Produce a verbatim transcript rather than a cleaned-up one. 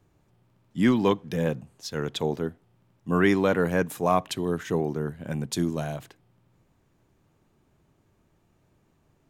"You look dead," Sarah told her. Marie let her head flop to her shoulder, and the two laughed.